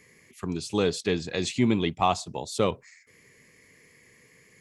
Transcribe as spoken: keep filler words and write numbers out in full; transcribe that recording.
from this list as, as humanly possible. So